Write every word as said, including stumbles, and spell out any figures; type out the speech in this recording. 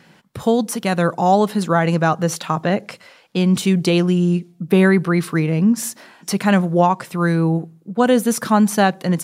pulled together all of his writing about this topic into daily, very brief readings to kind of walk through what is this concept and its